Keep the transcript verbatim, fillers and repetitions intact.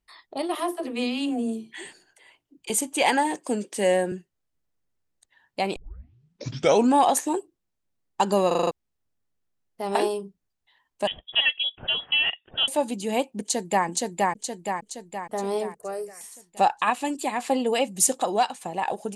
ايه اللي حصل بيعيني؟ يا ستي انا كنت آم، يعني كنت اول ما اصلا اجرب. تمام. فشايفه فيديوهات بتشجعني تشجعني تشجعني تشجعني تمام تشجعني. كويس. فعارفه انت عارفه اللي واقف بثقه واقفه لا وخدي